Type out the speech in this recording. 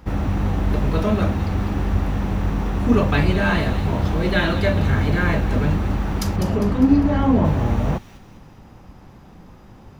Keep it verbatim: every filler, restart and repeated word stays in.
แต่ผมก็ต้องแบบพูดออกไปให้ได้อะบอกเขาให้ได้แล้วแก้ปัญหาให้ได้แต่มันบางคนก็ไม่เล่าอ่ะหมอ